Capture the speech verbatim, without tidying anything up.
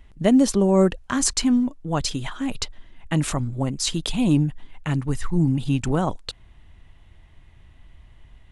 Then this lord asked him what he hight, and from whence he came, and with whom he dwelt.